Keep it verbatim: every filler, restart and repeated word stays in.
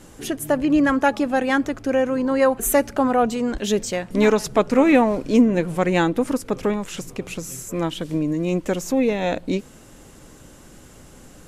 Przedstawili nam takie warianty, które rujnują setkom rodzin życie. Nie rozpatrują innych wariantów, rozpatrują wszystkie przez nasze gminy. Nie interesuje ich